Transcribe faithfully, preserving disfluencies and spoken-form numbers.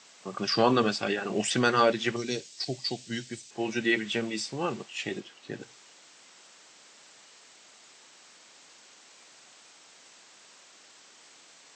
Bakın şu anda mesela yani Osimhen harici böyle çok çok büyük bir futbolcu diyebileceğim bir isim var mı şeyde Türkiye'de?